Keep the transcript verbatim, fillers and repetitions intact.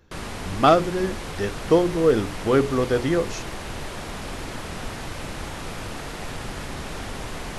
Madre de todo el pueblo de Dios.